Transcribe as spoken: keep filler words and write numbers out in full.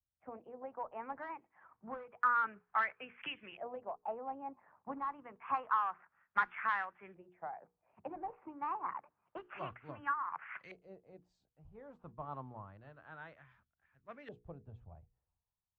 to an illegal immigrant would, um, or excuse me, illegal alien would not even pay off my child's in vitro. And it makes me mad. It ticks look, look, me off. It, it, it's, here's the bottom line, and, and I, let me just put it this way.